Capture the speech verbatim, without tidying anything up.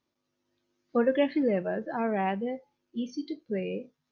Photography levels are rather easy to play.